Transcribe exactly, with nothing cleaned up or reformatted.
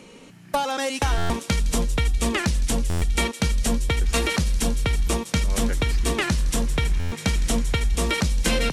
Palamericano.